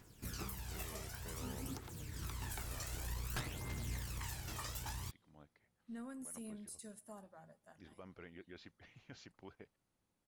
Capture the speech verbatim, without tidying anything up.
No one bueno, seemed pues yo, to have thought about it that disculpan, night. Pero yo, yo, sí, yo sí pude